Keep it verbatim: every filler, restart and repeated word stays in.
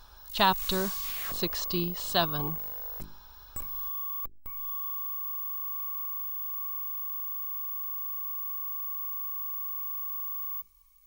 Chapter sixty-seven.